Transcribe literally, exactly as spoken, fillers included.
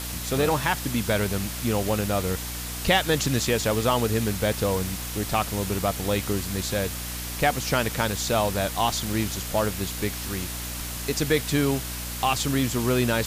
So they don't have to be better than, you know, one another. Cat mentioned this yesterday. I was on with him and Beto, and we were talking a little bit about the Lakers, and they said Cat was trying to kind of sell that Austin Reaves is part of this big three. It's a big two. Austin Reaves is a really nice